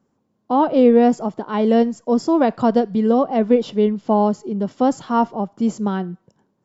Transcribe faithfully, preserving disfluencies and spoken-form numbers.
all areas of the islands also recorded below average rainfalls in the first half of this month